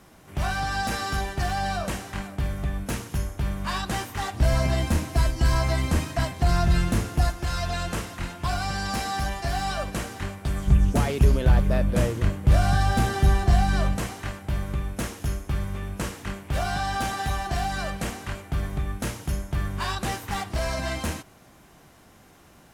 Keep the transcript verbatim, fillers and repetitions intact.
Why you do me like that, baby?